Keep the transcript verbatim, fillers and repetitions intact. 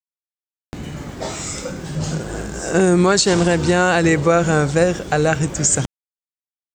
Euh, moi, j'aimerais bien aller boire un verre à l'Arethusa.